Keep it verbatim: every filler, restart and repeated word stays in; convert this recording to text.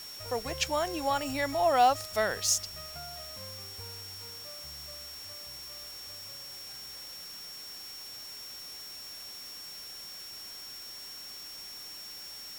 for which one you want to hear more of first.